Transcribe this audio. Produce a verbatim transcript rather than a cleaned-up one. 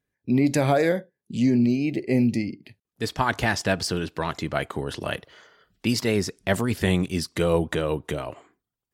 Need to hire? You need Indeed. This podcast episode is brought to you by Coors Light. These days, everything is go, go, go.